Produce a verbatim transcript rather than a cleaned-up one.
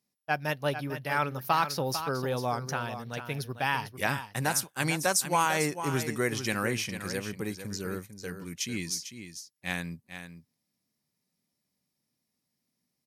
that meant like that you were down like in the foxholes for a real long time, and like things were bad. Yeah, and that's I mean that's why it was the greatest generation, because everybody conserved their blue cheese, and and